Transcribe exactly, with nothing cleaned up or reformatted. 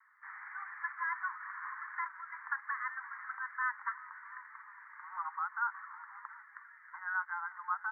Doon sa plano. Pupuntahan mo na ipagpaalam mo yung mga bata. Yung mga bata? May alaga kayo ng bata?